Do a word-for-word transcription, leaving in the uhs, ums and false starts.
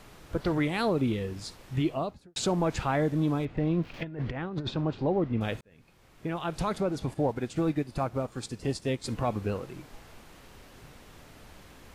But the reality is, the ups are so much higher than you might think, and the downs are so much lower than you might think. You know, I've talked about this before, but it's really good to talk about for statistics and probability.